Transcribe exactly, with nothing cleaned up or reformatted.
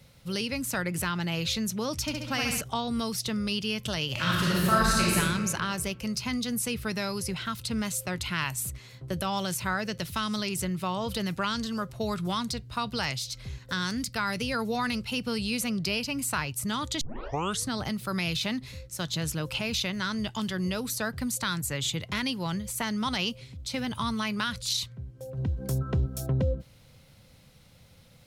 Leaving Cert examinations will take place almost immediately after the first exams as a contingency for those who have to miss their tests. The Dáil has heard that the families involved in the Brandon report want it published, and Gardaí are warning people using dating sites not to share personal information such as location, and under no circumstances should anyone send money to an online match.